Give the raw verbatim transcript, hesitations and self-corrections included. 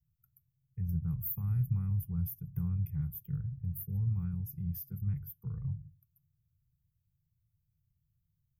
It is about five miles west of Doncaster and four miles east of Mexborough.